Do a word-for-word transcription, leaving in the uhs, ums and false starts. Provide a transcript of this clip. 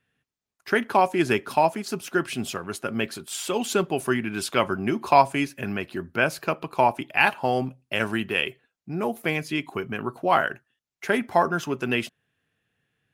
Trade Coffee is a coffee subscription service that makes it so simple for you to discover new coffees and make your best cup of coffee at home every day. No fancy equipment required. Trade partners with the nation.